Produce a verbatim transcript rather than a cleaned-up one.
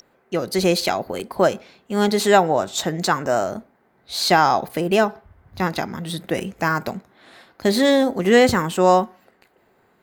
有这些小回馈，因为这是让我成长的小肥料，这样讲嘛，就是对大家懂。可是我就在想说，